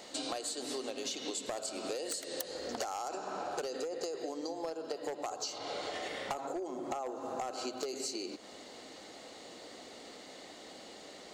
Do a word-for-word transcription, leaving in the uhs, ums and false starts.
Mai sunt unele și cu spații verzi, dar prevede un număr de copaci. Acum au arhitecții